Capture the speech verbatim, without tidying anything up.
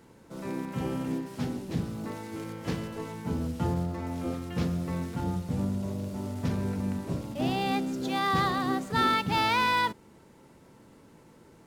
It's just like